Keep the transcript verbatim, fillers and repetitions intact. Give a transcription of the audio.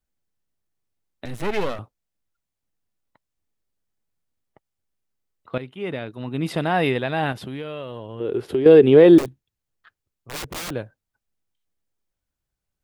¿En serio? Cualquiera, como que no hizo nadie, de la nada subió, subió de nivel. Re piola.